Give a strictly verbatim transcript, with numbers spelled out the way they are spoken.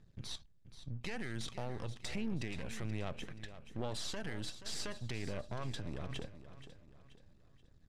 Getters all obtain data from the object, while setters set data onto the object.